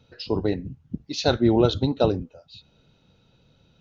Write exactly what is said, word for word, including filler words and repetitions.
absorbent i serviu-les ben calentes.